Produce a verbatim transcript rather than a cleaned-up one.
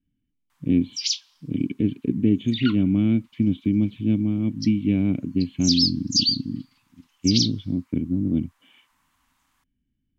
Es, es, de hecho se llama, si no estoy mal, se llama Villa de San Miguel o San Fernando, bueno.